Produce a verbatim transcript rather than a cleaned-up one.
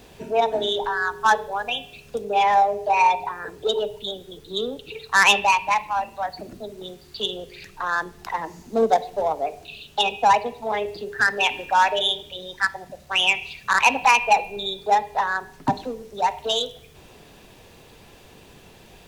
really uh, heartwarming to know that um, it is being reviewed uh, and that that hard work continues to um, um, move us forward. And so I just wanted to comment regarding the comprehensive plan uh, and the fact that we just um, approved the update